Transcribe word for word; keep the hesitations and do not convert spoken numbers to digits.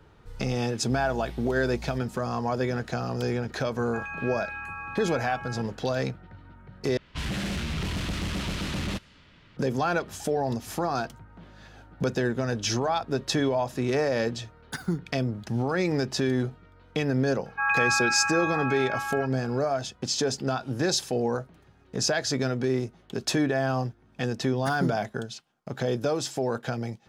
And it's a matter of like, where are they coming from? Are they gonna come? Are they gonna cover what? Here's what happens on the play. It, they've lined up four on the front, but they're gonna drop the two off the edge and bring the two in the middle. Okay, so it's still gonna be a four-man rush. It's just not this four. It's actually gonna be the two down and the two linebackers. Okay, those four are coming.